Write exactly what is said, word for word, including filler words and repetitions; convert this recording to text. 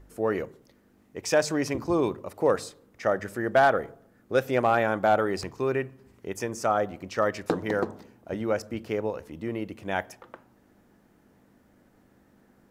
for you. Accessories include, of course, a charger for your battery. Lithium-ion battery is included. It's inside. You can charge it from here. A U S B cable if you do need to connect.